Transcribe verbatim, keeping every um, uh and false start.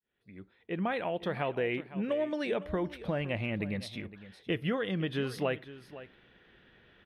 It might alter how they normally approach playing a hand against you. If your image is like